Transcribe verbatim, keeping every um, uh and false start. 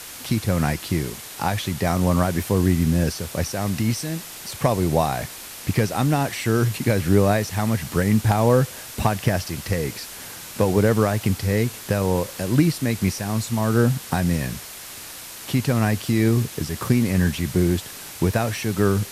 Ketone I Q. I actually downed one right before reading this. If I sound decent, it's probably why. Because I'm not sure if you guys realize how much brain power podcasting takes. But whatever I can take that will at least make me sound smarter, I'm in. Ketone I Q is a clean energy boost without sugar